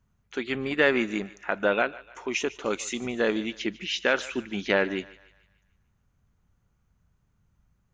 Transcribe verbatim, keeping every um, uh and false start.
تو که میدویدیم، حداقل پشت تاکسی میدویدی که بیشتر سود میکردی.